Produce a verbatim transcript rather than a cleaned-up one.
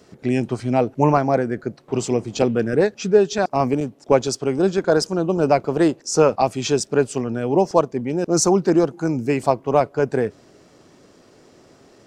clientul final mult mai mare decât cursul oficial B N R și de aceea am venit cu acest proiect de lege care spune, domnule, dacă vrei să afișezi prețul în euro, foarte bine, însă ulterior când vei factura către